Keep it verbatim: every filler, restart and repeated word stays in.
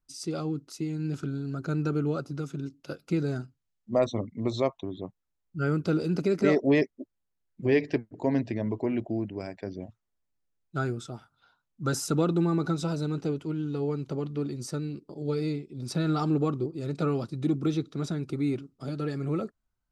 سي اوت سي ان في المكان ده بالوقت ده في الت... كده يعني. مثلا بالظبط بالظبط. ايوه انت انت كده كده. و- و- ويكتب كومنت جنب كل كود وهكذا. ايوه صح. بس برضو مهما كان صح زي ما انت بتقول، لو انت برضو الانسان هو ايه، الانسان اللي عامله برضو يعني، انت لو هتديله بروجكت مثلا كبير هيقدر يعمله لك.